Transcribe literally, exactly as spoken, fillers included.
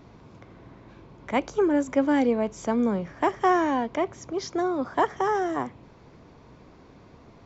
каким разговаривать со мной ха-ха как смешно ха-ха